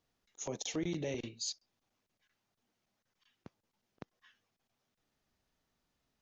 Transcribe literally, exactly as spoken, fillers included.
For three days.